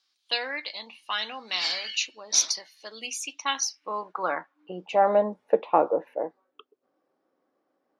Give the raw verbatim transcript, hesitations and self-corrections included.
Third and final marriage was to Felicitas Vogler, a German photographer.